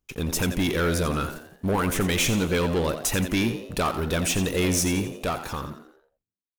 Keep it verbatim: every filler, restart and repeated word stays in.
in Tempe, Arizona. More information available at tempe dot redemption a z dot com.